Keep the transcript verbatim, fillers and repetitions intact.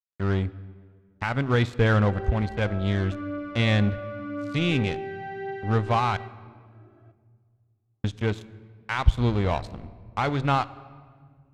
Haven't raced there in over twenty-seven years, and seeing it revive is just absolutely awesome. I was not